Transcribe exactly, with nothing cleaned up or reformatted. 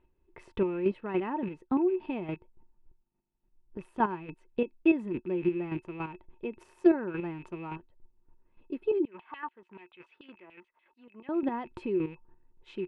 stories right out of his own head. Besides, it isn't Lady Lancelot, it's Sir Lancelot. If you knew half as much as he does, you'd know that too, she